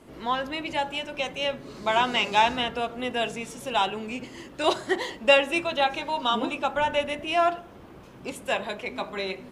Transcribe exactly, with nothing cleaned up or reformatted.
malls में भी जाती है तो कहती है बड़ा महंगा है, मैं तो अपने दर्जी से सिला लूँगी, तो दर्जी को जाके वो मामूली कपड़ा दे देती है और इस तरह के कपड़े